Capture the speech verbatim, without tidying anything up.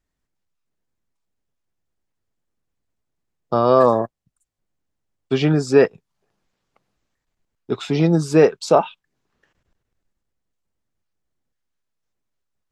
اه، اكسجين الزائب. اكسجين الزائب صح.